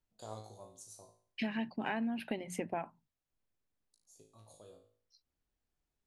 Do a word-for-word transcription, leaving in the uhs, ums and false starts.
Karakoram, c'est ça. Karakoram. Ah non, je connaissais pas. C'est incroyable.